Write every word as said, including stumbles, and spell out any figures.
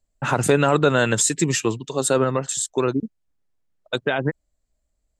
حرفيا النهارده انا نفسيتي مش مظبوطه خالص، انا ما رحتش الكوره دي. انت عارف